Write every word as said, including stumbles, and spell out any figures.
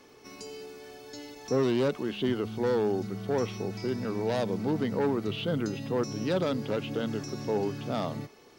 Further yet, we see the flow, but forceful finger of lava moving over the cinders toward the yet untouched end of Krapow town.